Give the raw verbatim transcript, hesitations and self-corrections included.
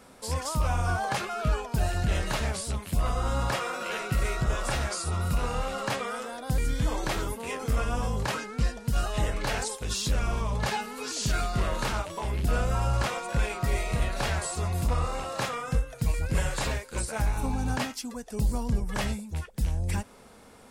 You at the roller rink. Cut